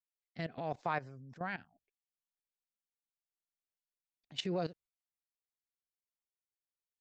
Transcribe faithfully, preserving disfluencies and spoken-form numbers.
and all five of them drowned. She wasn't.